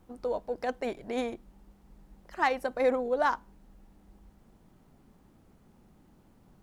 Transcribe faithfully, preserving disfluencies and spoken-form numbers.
ตัวปกติดีใครจะไปรู้ล่ะ